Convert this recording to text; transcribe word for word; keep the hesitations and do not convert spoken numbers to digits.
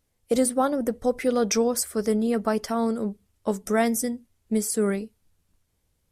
It is one of the popular draws for the nearby town of Branson, Missouri.